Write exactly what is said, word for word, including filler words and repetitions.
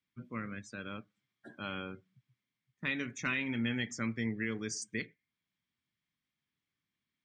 for my setup, uh, kind of trying to mimic something realistic.